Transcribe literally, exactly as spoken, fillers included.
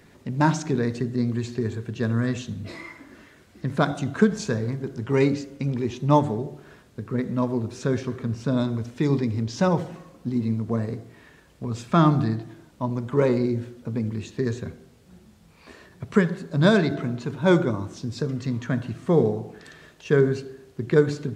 emasculated the English theatre for generations. In fact, you could say that the great English novel, the great novel of social concern with Fielding himself leading the way, was founded on the grave of English theatre. A print, an early print of Hogarth's in seventeen twenty-four shows the ghost of